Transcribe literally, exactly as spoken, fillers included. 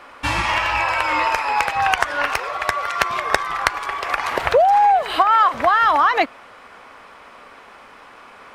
Woo! Oh, wow, I'm